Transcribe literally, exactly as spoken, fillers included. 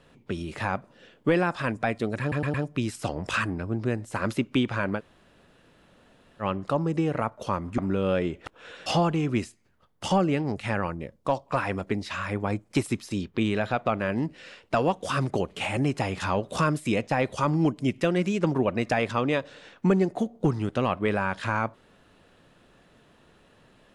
ปีครับเวลาผ่านไปจนกระทั่งทั้งปีสองพันนะเพื่อนๆสามสิบปีผ่านมารอนก็ไม่ได้รับความยุติธรรมเลยพ่อเดวิสพ่อเลี้ยงของแครอนเนี่ยก็กลายมาเป็นชายวัยเจ็ดสิบสี่ปีแล้วครับตอนนั้นแต่ว่าความโกรธแค้นในใจเขาความเสียใจความหงุดหงิดเจ้าหน้าที่ตำรวจในใจเขาเนี่ยมันยังคุกกุ่นอยู่ตลอดเวลาครับ